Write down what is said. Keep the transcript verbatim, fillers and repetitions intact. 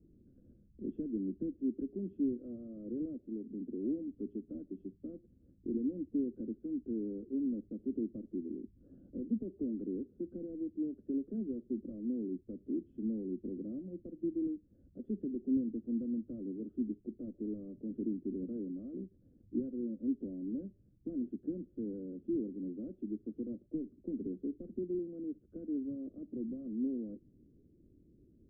și a demnității, precum și a relațiilor dintre om, societate și stat, elemente care sunt în statutul partidului. După congres care a avut loc, se lucrează asupra noului statut și noului program al partidului. Aceste documente fundamentale vor fi discutate la conferințele raionale, iar în toamnă planificăm să fie organizat și desfășurat congresul Partidului Umanist, care va aproba noua